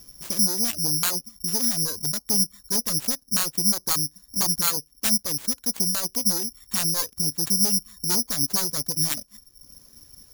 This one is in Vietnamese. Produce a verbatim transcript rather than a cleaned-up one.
sẽ nối lại đường bay giữa Hà Nội và Bắc Kinh với tần suất ba chuyến một tuần, đồng thời tăng tần suất các chuyến bay kết nối Hà Nội, Thành phố Hồ Chí Minh với Quảng Châu và Thượng Hải.